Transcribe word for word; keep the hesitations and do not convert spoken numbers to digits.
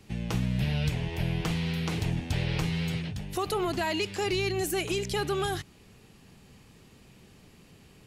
Fotomodellik kariyerinize ilk adımı